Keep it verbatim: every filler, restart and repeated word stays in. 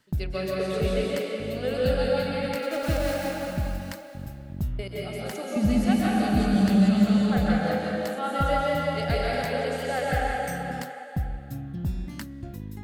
Aslında çok yüzeysel sadece